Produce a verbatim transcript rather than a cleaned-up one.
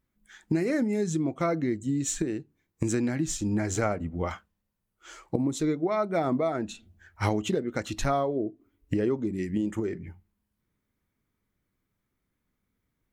naye emyezi mukaaga egiyise nze nali sinnazaalibwa. Omusege gwagamba nti awo kirabika kitaawo yayogera ebintu ebyo.